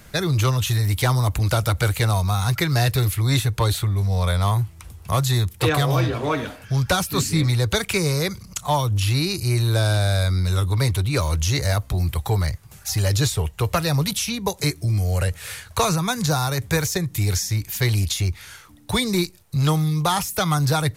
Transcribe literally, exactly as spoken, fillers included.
Magari un giorno ci dedichiamo una puntata, perché no, ma anche il meteo influisce poi sull'umore, no? Oggi tocchiamo voglia, voglia. un tasto sì, simile, sì. Perché oggi il, l'argomento di oggi è appunto, come si legge sotto, parliamo di cibo e umore, cosa mangiare per sentirsi felici. Quindi non basta mangiare